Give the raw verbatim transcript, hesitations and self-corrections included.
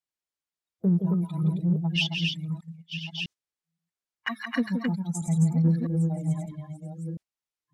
ungkapten überschätzen. Achte darauf, dass deine Wirbelsäule